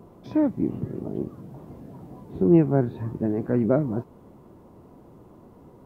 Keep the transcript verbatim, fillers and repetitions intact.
Przepił, no i w sumie Warszawa, jakaś baba.